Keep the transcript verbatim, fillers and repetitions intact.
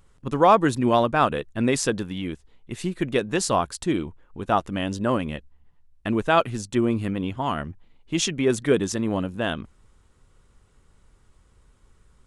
But the robbers knew all about it, and they said to the youth, "If he could get this ox too, without the man's knowing it, and without his doing him any harm, he should be as good as any one of them."